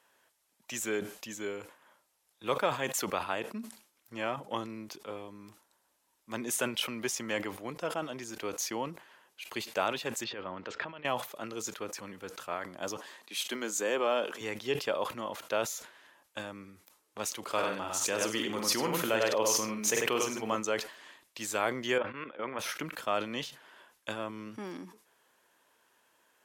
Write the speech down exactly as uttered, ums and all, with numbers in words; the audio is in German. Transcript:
diese, diese Lockerheit zu behalten, ja, und ähm, man ist dann schon ein bisschen mehr gewohnt daran, an die Situation, spricht dadurch halt sicherer. Und das kann man ja auch auf andere Situationen übertragen. Also die Stimme selber reagiert ja auch nur auf das, ähm, was du gerade machst. Ja, so wie Emotionen vielleicht auch so ein Sektor sind, wo man sagt, die sagen dir, hm, irgendwas stimmt gerade nicht. Ähm, hm.